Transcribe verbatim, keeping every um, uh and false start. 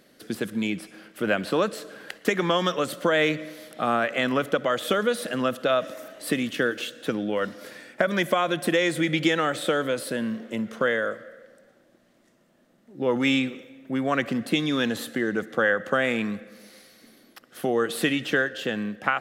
specific needs for them. So let's take a moment, let's pray, uh, and lift up our service and lift up City Church to the Lord. Heavenly Father, today as we begin our service in, in prayer, Lord, we, we want to continue in a spirit of prayer, praying for City Church and pastors